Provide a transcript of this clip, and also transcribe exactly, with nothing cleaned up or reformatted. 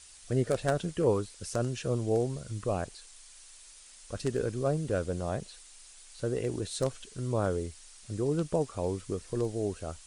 When he got out of doors, the sun shone warm and bright, but it had rained overnight, so that it was soft and miry, and all the bog holes were full of water.